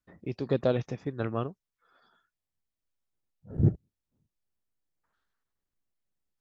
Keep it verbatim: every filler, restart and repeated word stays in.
¿Y tú qué tal este fin de hermano?